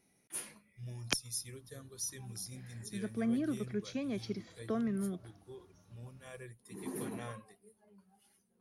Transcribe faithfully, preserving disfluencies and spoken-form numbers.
Запланируй выключение через сто минут.